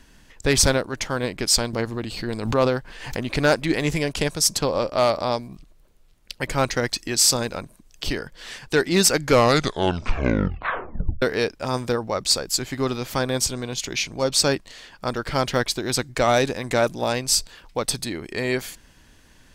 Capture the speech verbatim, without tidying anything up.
They sign it, return it, it gets signed by everybody here and their brother, and you cannot do anything on campus until a, a, um, a contract is signed on here. There is a guide on it on their website. So if you go to the Finance and Administration website, under contracts, there is a guide and guidelines what to do. If